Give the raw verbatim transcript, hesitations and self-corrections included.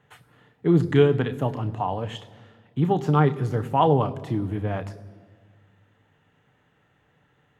It was good, but it felt unpolished. Evil Tonight is their follow-up to Vivette.